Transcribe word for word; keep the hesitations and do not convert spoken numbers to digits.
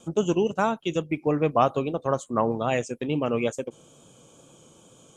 तो जरूर था कि जब भी कॉल पे बात होगी ना थोड़ा सुनाऊंगा, ऐसे तो नहीं मानोगे, ऐसे तो